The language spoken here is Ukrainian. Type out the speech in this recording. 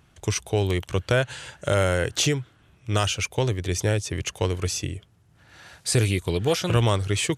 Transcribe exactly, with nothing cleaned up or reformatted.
школу і про те, чим наша школа відрізняється від школи в Росії. Сергій Колебошин. Роман Грищук.